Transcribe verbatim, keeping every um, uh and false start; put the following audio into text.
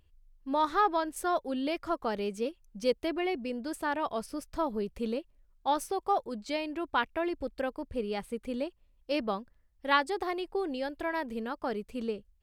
ମହାବଂଶ ଉଲ୍ଲେଖ କରେ ଯେ, ଯେତେବେଳେ ବିନ୍ଦୁସାର ଅସୁସ୍ଥ ହୋଇଥିଲେ, ଅଶୋକ ଉଜ୍ଜୈନରୁ ପାଟଳୀପୁତ୍ରକୁ ଫେରିଆସିଥିଲେ ଏବଂ ରାଜଧାନୀକୁ ନିୟନ୍ତ୍ରଣାଧୀନ କରିଥିଲେ ।